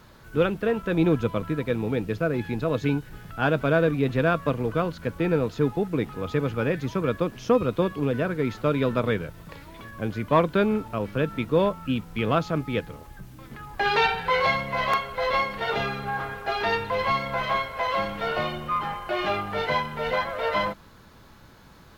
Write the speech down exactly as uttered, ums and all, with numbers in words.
Durant trenta minuts a partir d'aquest moment, des d'ara i fins a les cinc, Ara per Ara viatjarà per locals que tenen el seu públic, les seves vedets i sobretot, sobretot, una llarga història al darrere. Ens hi porten Alfred Picó i Pilar San Pietro.